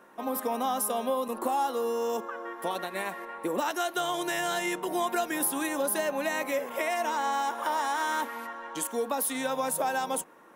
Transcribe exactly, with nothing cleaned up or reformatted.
Vamos com nosso amor no colo. Foda, né? Eu largadão, nem aí pro compromisso. E você, mulher guerreira. Desculpa se a voz falhar, mas